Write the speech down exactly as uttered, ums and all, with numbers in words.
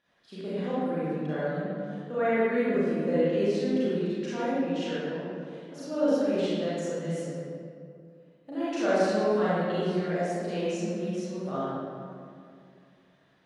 You can help grieving, darling, though I agree with you that it is your duty to try to be cheerful, as well as patient and submissive. And I trust you will find it easier as the days and weeks move on.